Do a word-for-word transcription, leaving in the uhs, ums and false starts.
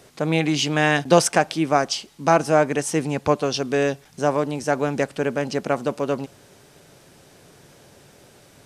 to mieliśmy doskakiwać bardzo agresywnie po to, żeby zawodnik Zagłębia, który będzie prawdopodobnie